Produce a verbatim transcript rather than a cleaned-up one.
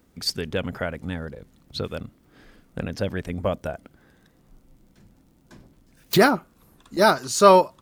It's the Democratic narrative. So then, then it's everything but that. Yeah. Yeah. So